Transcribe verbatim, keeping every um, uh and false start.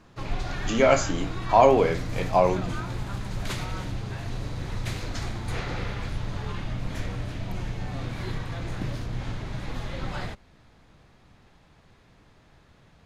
G R C, R O M, and R O D.